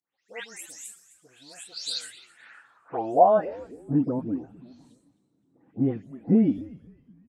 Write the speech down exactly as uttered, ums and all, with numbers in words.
everything that is necessary for life we don't live is deep